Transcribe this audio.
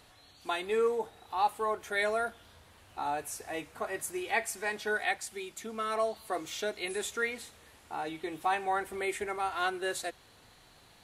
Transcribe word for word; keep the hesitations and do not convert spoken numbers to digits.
my new off-road trailer. Uh, it's, a, it's the X-Venture X V two model from Schutt Industries. Uh, you can find more information about, on this at